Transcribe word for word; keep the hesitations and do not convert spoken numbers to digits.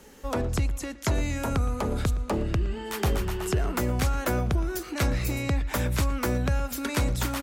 Addicted to you. Tell me what I wanna hear. For me, love me true.